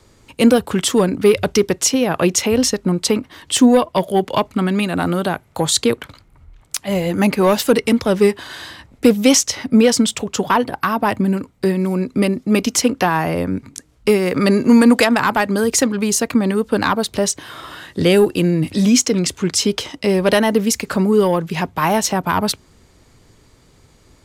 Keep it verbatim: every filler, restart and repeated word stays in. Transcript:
ændre kulturen ved at debattere og italesætte nogle ting, ture og råbe op, når man mener, der er noget, der går skævt. Øh, man kan jo også få det ændret ved bevidst, mere sådan strukturelt at arbejde med, øh, nogle, med, med de ting, der øh, øh, man, nu, man nu gerne vil arbejde med. Eksempelvis så kan man ude på en arbejdsplads lave en ligestillingspolitik. Øh, hvordan er det, vi skal komme ud over, at vi har bias her på arbejdspladsen?